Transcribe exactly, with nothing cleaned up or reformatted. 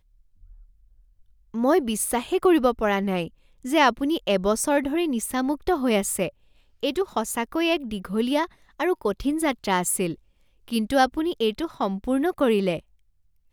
মই বিশ্বাসেই কৰিব পৰা নাই যে আপুনি এবছৰ ধৰি নিচামুক্ত হৈ আছে। এইটো সঁচাকৈ এক দীঘলীয়া আৰু কঠিন যাত্ৰা আছিল, কিন্তু আপুনি এইটো সম্পূৰ্ণ কৰিলে।